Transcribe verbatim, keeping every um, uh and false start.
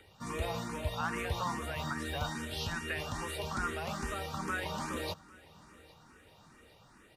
ありがとうございました。終点細村ラインワーク前に到着。